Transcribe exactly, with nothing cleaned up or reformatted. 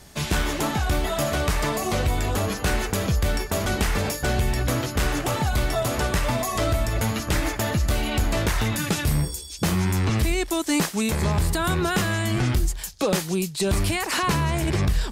People think we've lost our minds, but we just can't hide